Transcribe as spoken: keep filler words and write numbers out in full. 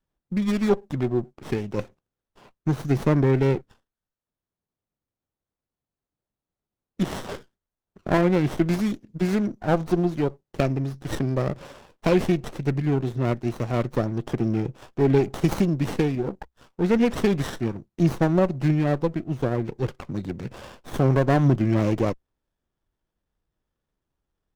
bir yeri yok gibi bu şeyde. Nasıl desem böyle aynen işte bizi, bizim avcımız yok kendimiz dışında. Her şeyi tüketebiliyoruz neredeyse her canlı türünü. Böyle kesin bir şey yok. O yüzden hep şey düşünüyorum. İnsanlar dünyada bir uzaylı ırk mı gibi. Sonradan mı dünyaya geldi?